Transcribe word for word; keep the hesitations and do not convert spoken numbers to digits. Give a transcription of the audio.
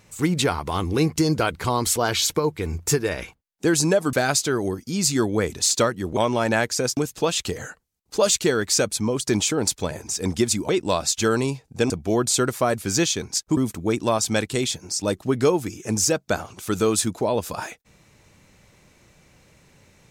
Free job on linkedin.com slash spoken today. There's never faster or easier way to start your online access with PlushCare. PlushCare accepts most insurance plans and gives you a weight loss journey then to board-certified physicians who proved weight loss medications like Wegovy and Zepbound for those who qualify.